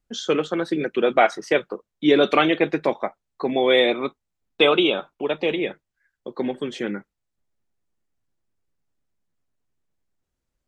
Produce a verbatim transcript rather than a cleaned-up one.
solo son asignaturas base, ¿cierto? Y el otro año que te toca, como ver teoría, pura teoría, o cómo funciona.